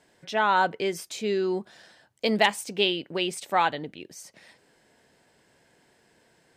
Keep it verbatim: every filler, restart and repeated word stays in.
job is to investigate waste, fraud, and abuse.